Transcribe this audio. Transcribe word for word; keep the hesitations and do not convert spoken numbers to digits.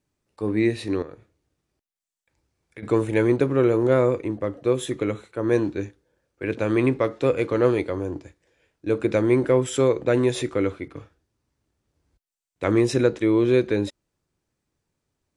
COVID diecinueve. El confinamiento prolongado impactó psicológicamente, pero también impactó económicamente, lo que también causó daños psicológicos. También se le atribuye tensión